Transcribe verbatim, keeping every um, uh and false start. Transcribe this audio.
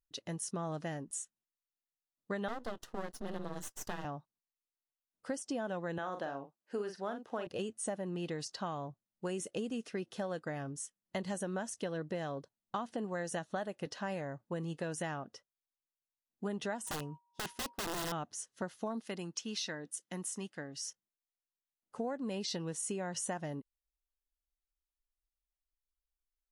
and small events. Ronaldo towards minimalist style. Cristiano Ronaldo, who is one point eight seven meters tall, weighs eighty-three kilograms, and has a muscular build, often wears athletic attire when he goes out. When dressing, he frequently opts for form-fitting t-shirts and sneakers. Coordination with C R seven.